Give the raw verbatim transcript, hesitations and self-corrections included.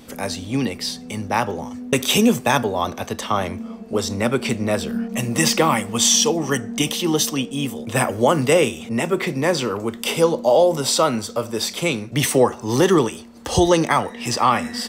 as eunuchs in Babylon. The king of Babylon at the time was Nebuchadnezzar, and this guy was so ridiculously evil that one day Nebuchadnezzar would kill all the sons of this king before literally pulling out his eyes.